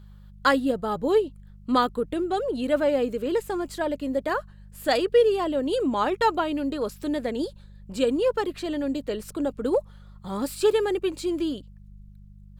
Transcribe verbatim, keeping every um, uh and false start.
అయ్యబాబోయ్! మా కుటుంబం ఇరవై ఐదు వేల సంవత్సరాల కిందట సైబీరియాలోని మాల్టా బాయ్ నుండి వస్తున్నదని జన్యు పరీక్షల నుండి తెలుసుకున్నప్పుడు ఆశ్చర్యమనిపించింది.